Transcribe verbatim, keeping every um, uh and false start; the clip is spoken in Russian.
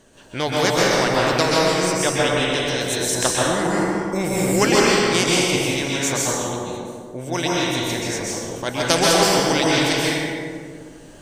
Но в этом плане вы должны себя принять, какую уволить неэффективных сотрудников. Уволить неэффективных сотрудников. А для того, чтобы уволить неэффективных